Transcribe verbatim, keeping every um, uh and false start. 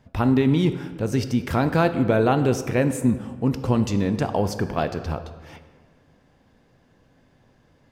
Pandemie, da sich die Krankheit über Landesgrenzen und Kontinente ausgebreitet hat.